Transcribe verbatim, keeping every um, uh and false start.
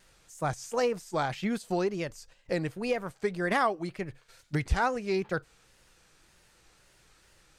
slash slaves slash useful idiots. And if we ever figure it out, we could retaliate or